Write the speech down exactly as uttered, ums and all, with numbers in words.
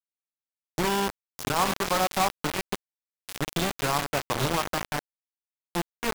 ग्राम से बड़ा था ग्राम का समूह आता है,